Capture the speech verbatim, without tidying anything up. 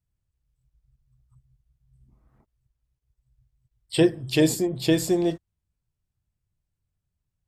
Ke- kesin kesinlikle